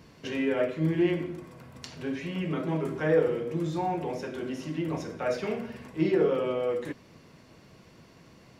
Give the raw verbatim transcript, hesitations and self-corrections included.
J'ai accumulé depuis maintenant à peu près douze ans dans cette discipline, dans cette passion, et euh, que